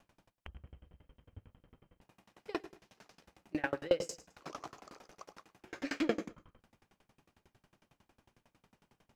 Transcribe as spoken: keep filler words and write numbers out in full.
Now this.